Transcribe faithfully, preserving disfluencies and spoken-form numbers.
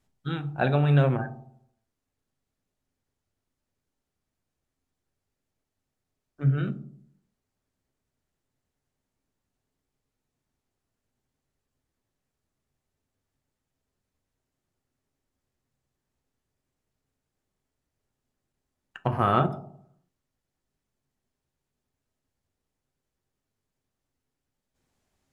Mm, algo muy normal. Ujú. Ajá.